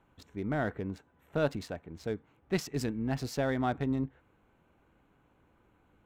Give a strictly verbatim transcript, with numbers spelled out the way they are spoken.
to the Americans, thirty seconds. So this isn't necessary in my opinion.